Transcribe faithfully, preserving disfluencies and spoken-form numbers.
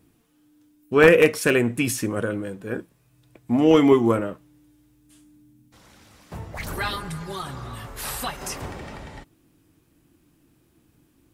Fue excelentísima realmente, ¿eh? Muy, muy buena. Round one, fight.